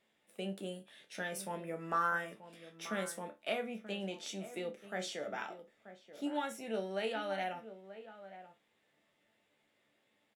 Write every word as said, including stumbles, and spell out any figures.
thinking, transform your mind, transform everything that you feel pressure about. He wants you to lay all of that off.